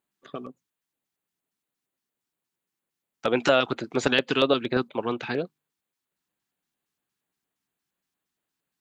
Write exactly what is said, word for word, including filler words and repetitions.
خلاص. طب انت كنت مثلا لعبت رياضه قبل كده، اتمرنت حاجه؟